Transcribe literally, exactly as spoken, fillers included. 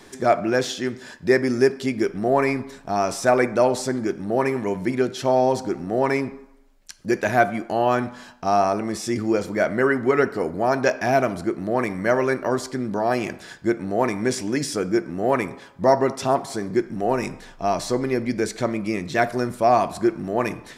God bless you. Debbie Lipke, good morning. Uh, Sally Dawson, good morning. Rovita Charles, good morning. Good to have you on. Uh, let me see who else we got. Mary Whitaker, Wanda Adams, good morning. Marilyn Erskine Bryan, good morning. Miss Lisa, good morning. Barbara Thompson, good morning. Uh, so many of you that's coming in. Jacqueline Fobbs, good morning.